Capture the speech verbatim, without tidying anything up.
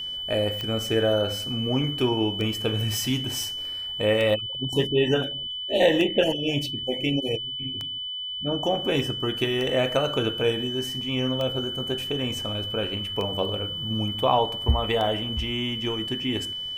é, financeiras muito bem estabelecidas, é, com certeza, é, literalmente, para quem não é rico, não compensa, porque é aquela coisa, para eles esse dinheiro não vai fazer tanta diferença, mas pra gente, pô, é um valor muito alto para uma viagem de, de oito dias.